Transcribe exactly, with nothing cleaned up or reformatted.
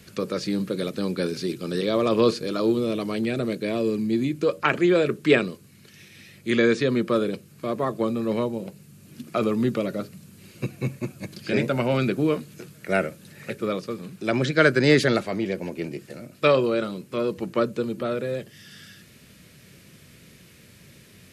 Esto está siempre que la tengo que decir. Cuando llegaba a las doce, a la una de la mañana, me quedaba dormidito arriba del piano. Y le decía a mi padre, papá, ¿cuándo nos vamos a dormir para la casa? Pianista más joven de Cuba. Claro. Esto de la salsa, ¿no? La música la teníais en la familia, como quien dice, ¿no? Todo eran, todo por parte de mi padre.